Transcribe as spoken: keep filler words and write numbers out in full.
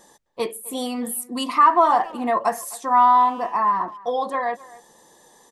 It seems we have a, you know, a strong, uh, older